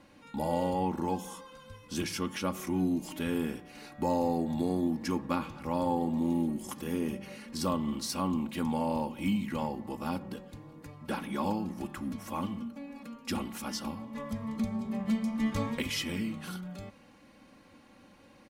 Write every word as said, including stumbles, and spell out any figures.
ما رخ ز شکر افروخته، با موج و بحر آموخته، زانسان که ماهی را بود دریا و طوفان جان فزا. ای شیخ